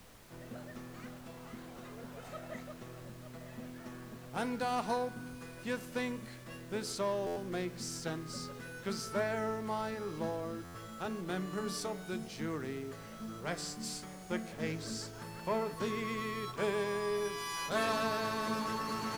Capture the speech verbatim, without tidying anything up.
And I hope you think this all makes sense, 'cause there, my lord, and members of the jury, rests the case for the defense.